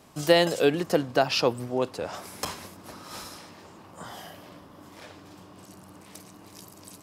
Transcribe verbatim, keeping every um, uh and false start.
Then a little dash of water.